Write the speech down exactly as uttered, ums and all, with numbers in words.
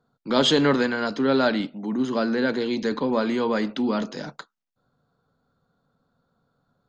Gasen ordena naturalari buruz galderak egiteko balio baitu arteak.